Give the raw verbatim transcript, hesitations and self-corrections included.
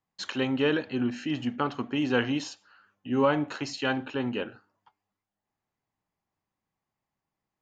Klengel est le fils du peintre paysagiste Johann Christian Klengel.